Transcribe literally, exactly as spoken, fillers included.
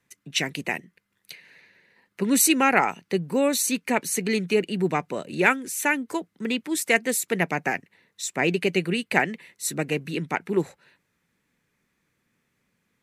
jangkitan. Pengusi marah tegur sikap segelintir ibu bapa yang sanggup menipu status pendapatan supaya dikategorikan sebagai B empat puluh.